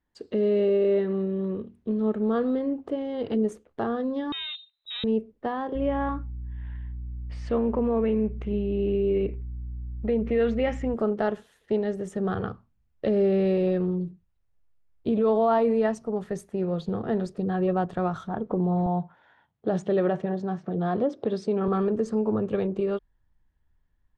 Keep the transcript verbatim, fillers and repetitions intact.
Em, normalmente en España, en Italia, son como veinte veintidós días sin contar fines de semana. Em, y luego hay días como festivos, ¿no? En los que nadie va a trabajar, como las celebraciones nacionales, pero sí, normalmente son como entre veintidós